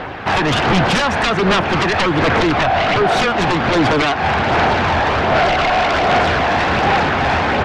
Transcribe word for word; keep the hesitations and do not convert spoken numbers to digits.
Finish. He just does enough to get it over the keeper. He'll certainly be pleased with that.